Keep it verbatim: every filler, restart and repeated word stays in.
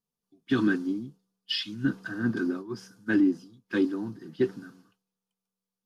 En Birmanie, Chine, Inde, Laos, Malaisie, Thaïlande et Vietnam.